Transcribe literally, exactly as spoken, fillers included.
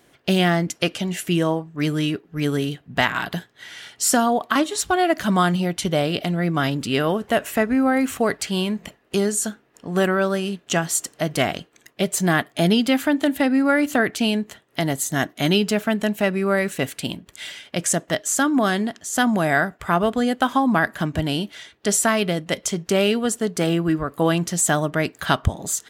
and it can feel really, really bad. So I just wanted to come on here today and remind you that February fourteenth is literally just a day. It's not any different than February thirteenth, and it's not any different than February fifteenth, except that someone somewhere, probably at the Hallmark Company, decided that today was the day we were going to celebrate couples.